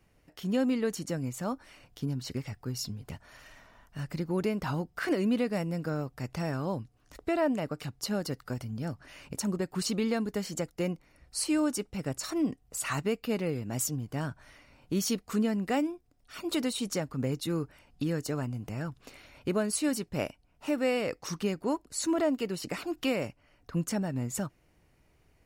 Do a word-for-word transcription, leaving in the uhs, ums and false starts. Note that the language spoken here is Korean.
기념일로 지정해서 기념식을 갖고 있습니다. 아, 그리고 올해는 더욱 큰 의미를 갖는 것 같아요. 특별한 날과 겹쳐졌거든요. 천구백구십일 년부터 시작된 수요 집회가 천사백 회를 맞습니다. 이십구 년간 한 주도 쉬지 않고 매주 이어져 왔는데요. 이번 수요 집회 해외 구 개국 이십일 개 도시가 함께 동참하면서